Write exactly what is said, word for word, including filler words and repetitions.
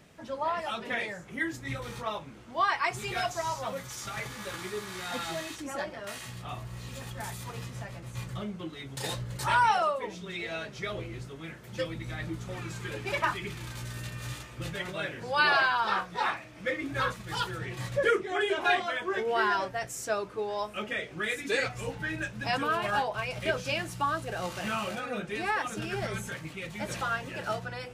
July up okay, in here. Here's the only problem. What? I see no problem. I'm so excited that we didn't. Uh, like twenty-two seconds. Oh. She got tracked. twenty-two seconds. Unbelievable. Oh! That is officially uh, Joey is the winner. Joey, the guy who told us to yeah. the, the big letters. Wow. Yeah. Maybe he knows from experience. Dude, what do you think, man? Wow, that's so cool. Okay, Randy's Sticks. gonna open the Am door. Am I? Oh, I no. Dan Spawn's gonna open it. No, no, no. Dan yes, Spawn is under contract. He can't do that. It's fine. He yeah. can open it.